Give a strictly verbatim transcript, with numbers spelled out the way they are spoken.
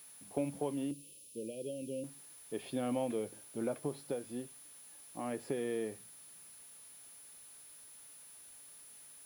compromis, de l'abandon et finalement de, de l'apostasie. Hein, et c'est